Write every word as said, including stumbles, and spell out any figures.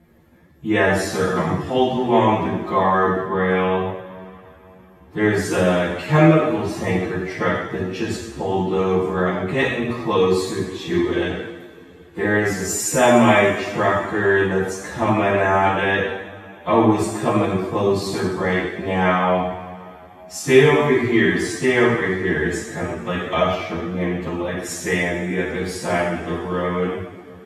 Yes, sir. I'm pulled along the guardrail. There's a chemical tanker truck that just pulled over. I'm getting closer to it. There is a semi-trucker that's coming at it. Oh, he's coming closer right now. Stay over here, stay over here. It's kind of like ushering him to like stay on the other side of the road.